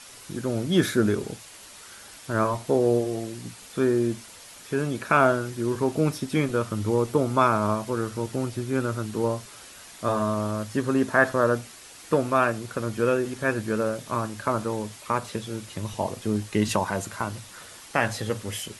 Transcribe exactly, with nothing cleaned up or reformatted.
一种意识流。然后最其实你看，比如说宫崎骏的很多动漫啊，或者说宫崎骏的很多呃吉卜力拍出来的动漫，你可能觉得一开始觉得啊，你看了之后它其实挺好的，就是给小孩子看的，但其实不是。